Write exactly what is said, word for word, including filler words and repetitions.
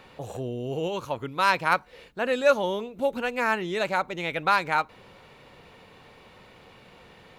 โอ้โหขอบคุณมากครับแล้วในเรื่องของพวกพนักงานอย่างนี้แหละครับเป็นยังไงกันบ้างครับ